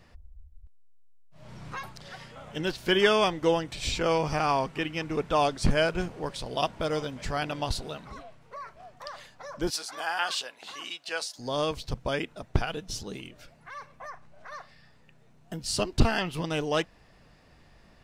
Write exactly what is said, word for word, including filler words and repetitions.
In this video, I'm going to show how getting into a dog's head works a lot better than trying to muscle him. This is Nash, and he just loves to bite a padded sleeve. And sometimes when they like